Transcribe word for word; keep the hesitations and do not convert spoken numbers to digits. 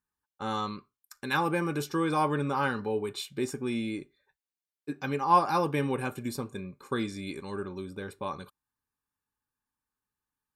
Um, and Alabama destroys Auburn in the Iron Bowl, which basically, I mean, all, Alabama would have to do something crazy in order to lose their spot in the